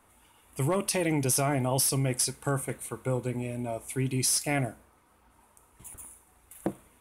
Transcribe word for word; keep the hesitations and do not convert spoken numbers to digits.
The rotating design also makes it perfect for building in a three D scanner.